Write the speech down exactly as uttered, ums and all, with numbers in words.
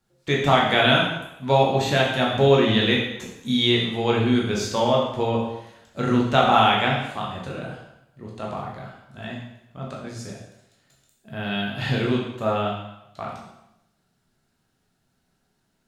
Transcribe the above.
Det taggade var att käka borgerligt i vår huvudstad på Rutabaga. Fan heter det? Rutabaga. Nej, vänta, vi ska se. Eh, Rutabaga.